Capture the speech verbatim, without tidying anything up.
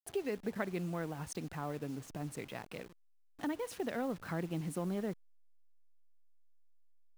Let's give it the cardigan more lasting power than the Spencer jacket. And I guess for the Earl of Cardigan, his only other